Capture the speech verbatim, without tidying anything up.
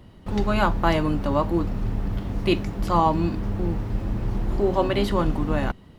กูก็อยากไปมึงแต่ว่ากูติดซ้อมกูครูเขาไม่ได้ชวนกูด้วยอะ